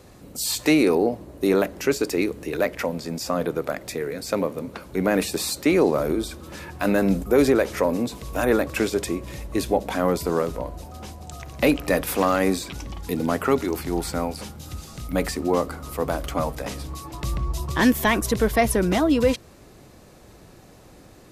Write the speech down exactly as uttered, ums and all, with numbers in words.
steal the electricity, the electrons inside of the bacteria, some of them. We manage to steal those, and then those electrons, that electricity, is what powers the robot. Eight dead flies in the microbial fuel cells makes it work for about twelve days. And thanks to Professor Mel Uish,